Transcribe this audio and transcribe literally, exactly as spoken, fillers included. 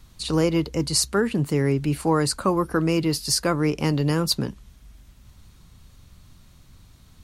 postulated a dispersion theory before his coworker made his discovery and announcement.